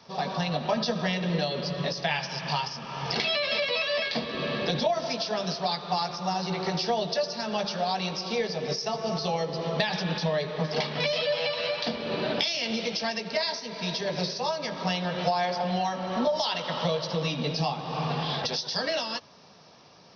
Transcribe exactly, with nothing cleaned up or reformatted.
by playing a bunch of random notes as fast as possible. The door feature on this rock box allows you to control just how much your audience hears of the self-absorbed, masturbatory performance. And you can try the gassing feature if the song you're playing requires a more melodic approach to lead guitar. Just turn it on.